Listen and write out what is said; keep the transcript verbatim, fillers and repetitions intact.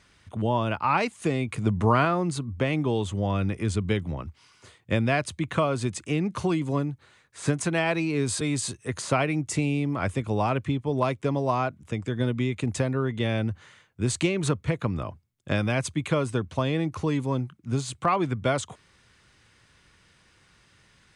one. I think the Browns-Bengals one is a big one, and that's because it's in Cleveland. Cincinnati is an exciting team. I think a lot of people like them a lot, think they're going to be a contender again. This game's a pick 'em, though, and that's because they're playing in Cleveland. This is probably the best